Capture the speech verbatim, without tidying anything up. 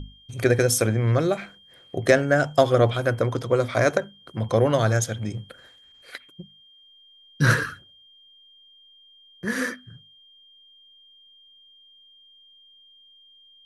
كده كده السردين مملح. وكلنا اغرب حاجه انت ممكن تاكلها في حياتك، مكرونه وعليها سردين.